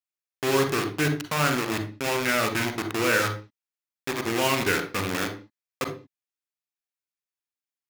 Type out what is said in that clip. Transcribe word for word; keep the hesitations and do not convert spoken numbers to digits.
fourth or fifth time that we flung out into glare, it would belong there somewhere.